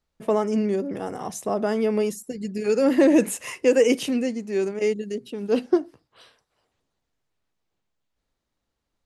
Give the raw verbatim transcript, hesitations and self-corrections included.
falan inmiyorum yani asla. Ben ya Mayıs'ta gidiyorum evet ya da Ekim'de gidiyorum. Eylül, Ekim'de.